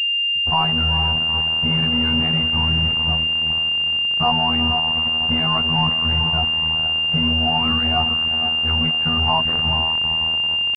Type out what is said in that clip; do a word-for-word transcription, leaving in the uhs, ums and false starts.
Paineri ilmiön editoinnista. Samoin Sierra Godfreyta, Tim Walleria ja Richard Hawkinsia.